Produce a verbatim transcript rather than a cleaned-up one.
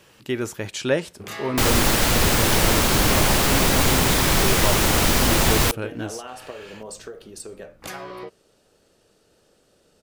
geht es recht schlecht und dann Verhältnis.